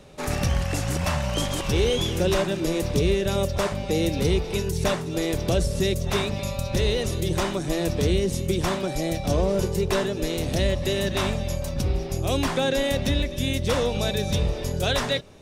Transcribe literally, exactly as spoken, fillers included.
एक कलर में तेरह पत्ते लेकिन सब में बस एक किंग। बेस भी हम हैं, बेस भी हम हैं और जिगर में है डेयरिंग। हम करें दिल की जो मर्जी कर दे।